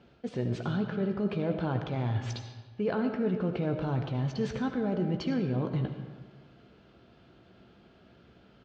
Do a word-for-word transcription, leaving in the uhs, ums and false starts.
Citizens iCritical Care Podcast. The iCritical Care Podcast is copyrighted material and